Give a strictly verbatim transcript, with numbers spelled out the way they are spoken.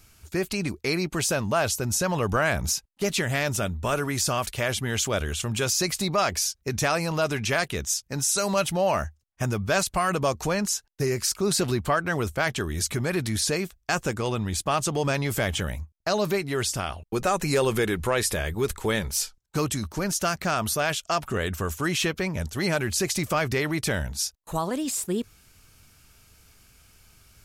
fifty to eighty percent less than similar brands. Get your hands on buttery soft cashmere sweaters from just sixty bucks, Italian leather jackets, and so much more. And the best part about Quince, they exclusively partner with factories committed to safe, ethical, and responsible manufacturing. Elevate your style without the elevated price tag with Quince. Go to quince.com slash upgrade for free shipping and three sixty-five day returns. Quality sleep.